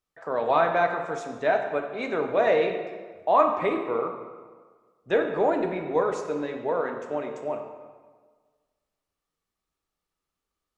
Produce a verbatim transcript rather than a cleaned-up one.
or a linebacker for some depth, but either way, on paper, they're going to be worse than they were in twenty twenty.